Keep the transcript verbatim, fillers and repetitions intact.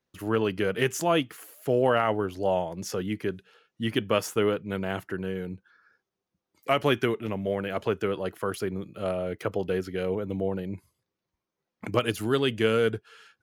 really good. It's like four hours long, so you could you could bust through it in an afternoon. I played through it in the morning. I played through it like first thing uh, a couple of days ago in the morning. But it's really good.